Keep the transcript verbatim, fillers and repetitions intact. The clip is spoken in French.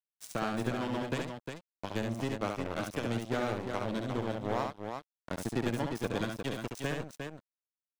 C'est un événement nantais organisé par Inspire Média et par mon ami Laurent Bois. Cet événement qui s'appelle Inspire sur scène